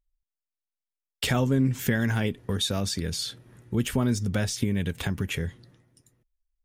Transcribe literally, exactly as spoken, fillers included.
Kelvin, Fahrenheit, or Celsius? Which one is the best unit of temperature?